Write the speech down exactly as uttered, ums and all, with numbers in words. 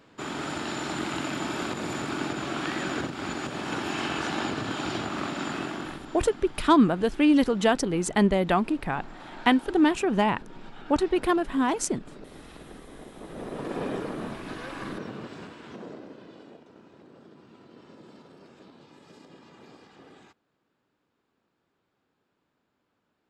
What had become of the three little Jutterleys and their donkey cart? And for the matter of that, what had become of Hyacinth?